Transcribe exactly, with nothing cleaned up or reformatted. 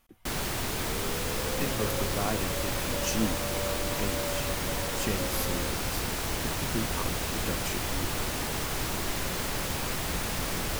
It was divided into G, H, J series, with pre-production.